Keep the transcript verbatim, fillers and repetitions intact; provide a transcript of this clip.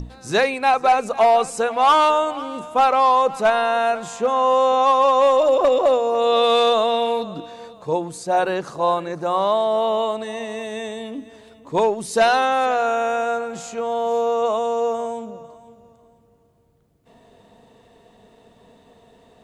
زینب از آسمان فراتر شد، کوثر خاندان کوثر شد.